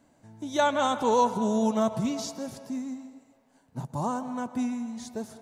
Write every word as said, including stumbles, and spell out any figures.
για να το έχουν απίστευτοι, να πάνε απίστευτο.